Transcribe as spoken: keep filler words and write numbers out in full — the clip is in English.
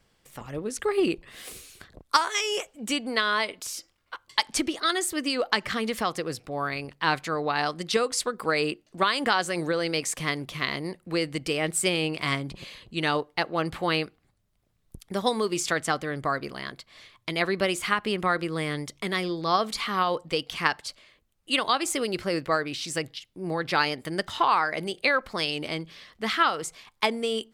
thought it was great. I did not, to be honest with you, I kind of felt it was boring after a while. The jokes were great. Ryan Gosling really makes Ken Ken with the dancing. And, you know, at one point, the whole movie starts out there in Barbie Land. And everybody's happy in Barbie Land. And I loved how they kept, you know, obviously when you play with Barbie, she's like more giant than the car and the airplane and the house. And they